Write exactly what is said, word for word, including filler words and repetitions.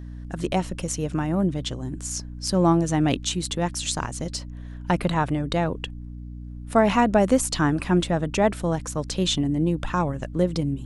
of the efficacy of my own vigilance, so long as I might choose to exercise it, I could have no doubt, for I had by this time come to have a dreadful exultation in the new power that lived in me.